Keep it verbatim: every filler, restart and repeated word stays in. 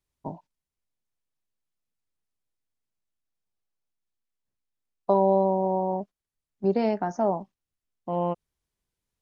어, 어, 미래에 가서, 어,